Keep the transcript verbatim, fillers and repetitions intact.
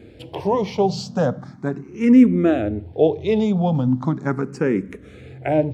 crucial step that any man or any woman could ever take. And